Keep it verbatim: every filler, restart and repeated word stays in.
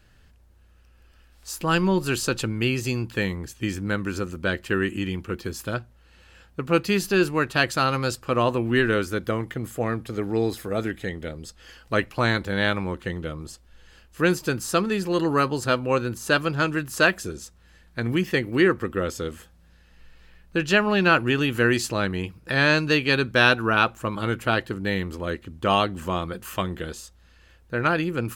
Slime molds are such amazing things, these members of the bacteria-eating Protista. The Protista is where taxonomists put all the weirdos that don't conform to the rules for other kingdoms, like plant and animal kingdoms. For instance, some of these little rebels have more than seven hundred sexes, and we think we're progressive. They're generally not really very slimy, and they get a bad rap from unattractive names like dog vomit fungus. They're not even